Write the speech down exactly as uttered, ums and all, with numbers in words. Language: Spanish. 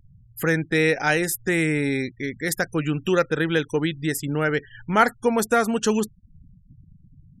frente a este esta coyuntura terrible del COVID diecinueve. Marc, ¿cómo estás? Mucho gusto.